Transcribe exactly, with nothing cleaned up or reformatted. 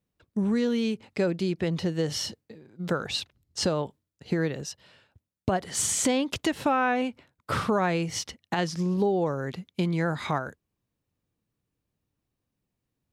really go deep into this verse. So here it is. But sanctify Christ as Lord in your heart.